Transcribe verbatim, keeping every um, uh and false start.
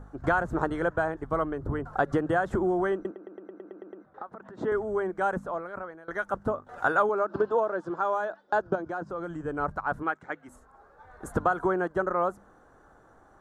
gaaris maxaan igala baahan development weyn ajendayaasha ugu weyn afarta shay ugu weyn gaaris oo laga rabo in laga qabto al-awwal horta mid u horeysa maxaa waaye aad baan gaaris uga liidanaa horta caafimaadka xaqiis istibaalka weyna general